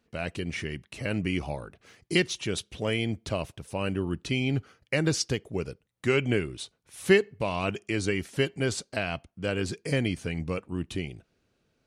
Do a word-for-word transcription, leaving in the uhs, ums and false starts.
back in shape can be hard. It's just plain tough to find a routine and to stick with it. Good news. Fitbod is a fitness app that is anything but routine.